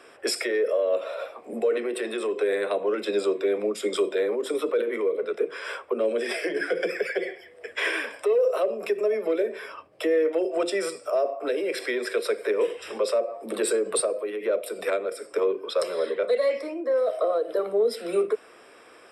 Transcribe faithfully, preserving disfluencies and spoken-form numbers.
इसके बॉडी में चेंजेस होते हैं, हार्मोनल चेंजेस होते हैं, मूड स्विंग्स होते हैं। मूड स्विंग्स तो पहले भी हुआ करते थे, वो नॉर्मली तो हम कितना भी बोले कि वो वो चीज़ आप नहीं एक्सपीरियंस कर सकते हो, बस आप जैसे बस आप वही है कि आपसे ध्यान रख सकते हो सामने वाले का। But I think the the most beautiful